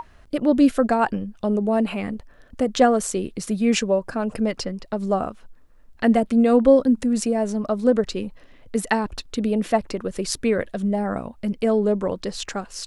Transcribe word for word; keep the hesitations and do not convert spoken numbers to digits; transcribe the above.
It will be forgotten, on the one hand, that jealousy is the usual concomitant of love, and that the noble enthusiasm of liberty is apt to be infected with a spirit of narrow and illiberal distrust.